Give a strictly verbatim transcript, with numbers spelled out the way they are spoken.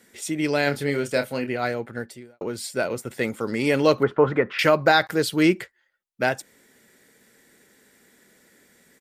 CeeDee Lamb to me was definitely the eye opener too. That was that was the thing for me. And look, we're supposed to get Chubb back this week. That's